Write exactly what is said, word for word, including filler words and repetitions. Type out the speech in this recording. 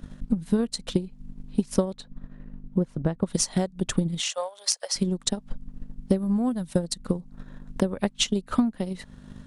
Vertically, he thought, with the back of his head between his shoulders as he looked up. They were more than vertical, they were actually concave.